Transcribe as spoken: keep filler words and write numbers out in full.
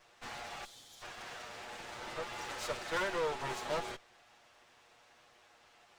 Some turnovers, huh?